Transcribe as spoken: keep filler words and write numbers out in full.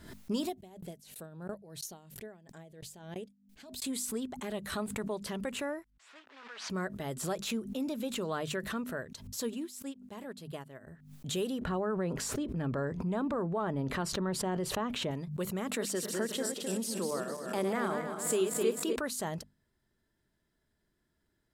Need a bed that's firmer or softer on either side? Helps you sleep at a comfortable temperature? Sleep Number Smart Beds let you individualize your comfort, so you sleep better together. J D Power ranks Sleep Number number one in customer satisfaction with mattresses purchased in-store. And now, save fifty percent